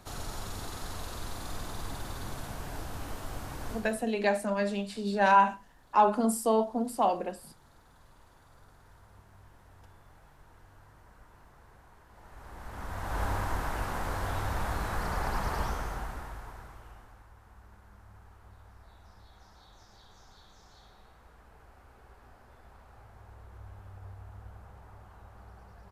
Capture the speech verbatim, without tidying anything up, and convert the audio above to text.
Dessa ligação a gente já alcançou com sobras.